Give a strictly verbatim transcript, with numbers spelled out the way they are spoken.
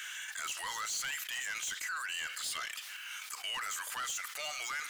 as well as safety and security at the site. The board has requested formal input